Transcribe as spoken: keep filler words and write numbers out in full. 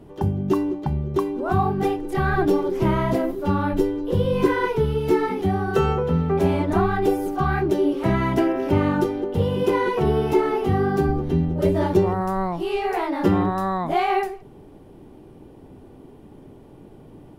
Old MacDonald had a farm, E I E I O. And on his farm he had a cow, E I E I O. With a here and a there.